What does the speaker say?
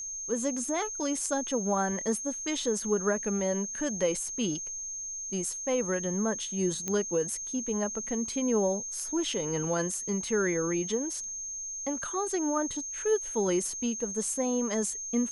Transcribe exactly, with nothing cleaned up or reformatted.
was exactly such a one as the fishes would recommend could they speak, these favorite and much-used liquids keeping up a continual swishing in one's interior regions, and causing one to truthfully speak of the same as